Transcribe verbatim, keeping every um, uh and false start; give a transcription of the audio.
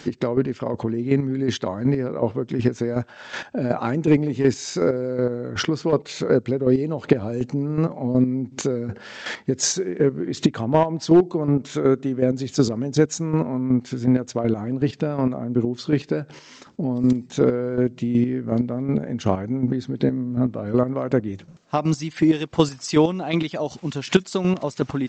Ich glaube, die Frau Kollegin Mühle-Stein, die hat auch wirklich ein sehr äh, eindringliches äh, Schlusswort, äh, Plädoyer noch gehalten. Und äh, jetzt äh, ist die Kammer am Zug und äh, die werden sich zusammensetzen. Und es sind ja zwei Laienrichter und ein Berufsrichter. Und äh, die werden dann entscheiden, wie es mit dem Herrn Bayerlein weitergeht. Haben Sie für Ihre Position eigentlich auch Unterstützung aus der Politik